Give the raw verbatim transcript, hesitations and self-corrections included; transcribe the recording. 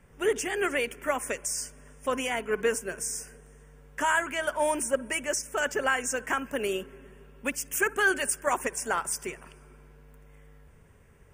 will generate profits for the agribusiness. Cargill owns the biggest fertilizer company, which tripled its profits last year.